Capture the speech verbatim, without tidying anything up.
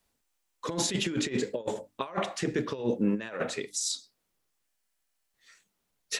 constituted of archetypical narratives,